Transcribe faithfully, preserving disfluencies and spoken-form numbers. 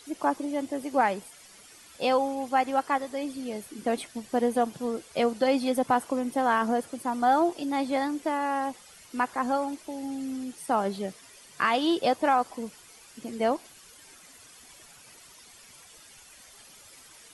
e quatro jantas iguais. Eu vario a cada dois dias. Então, tipo, por exemplo, eu dois dias eu passo comendo, sei lá, arroz com salmão e na janta macarrão com soja. Aí eu troco, entendeu?